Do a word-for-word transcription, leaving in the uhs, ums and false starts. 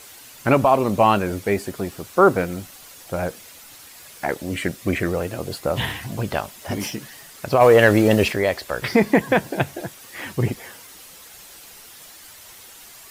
I know bottled and bonded is basically for bourbon, but I, we should we should really know this stuff. We don't. That's, that's why we interview industry experts. we